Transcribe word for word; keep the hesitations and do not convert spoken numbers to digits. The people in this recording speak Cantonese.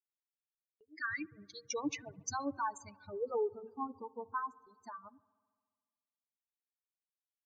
點解唔見咗長洲大石口路對開嗰個巴士站？